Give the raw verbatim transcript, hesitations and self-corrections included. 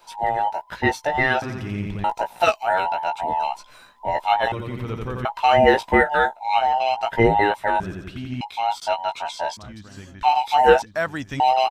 It's the hands of the game, not the footwear that got you nuts. Or if I had looking for the perfect kindness partner, I am not the king here for the P D Q signature system. It's everything.